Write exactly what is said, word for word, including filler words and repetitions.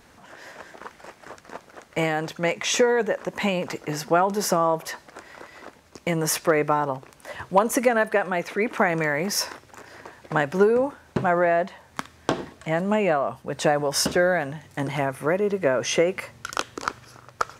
and make sure that the paint is well dissolved in the spray bottle. Once again, I've got my three primaries, my blue, my red, and my yellow, which I will stir and, and have ready to go. Shake